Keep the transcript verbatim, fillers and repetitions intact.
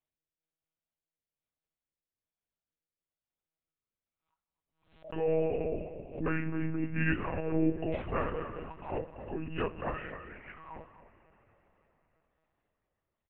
ไม่ไม่ไม่เอาก็ได้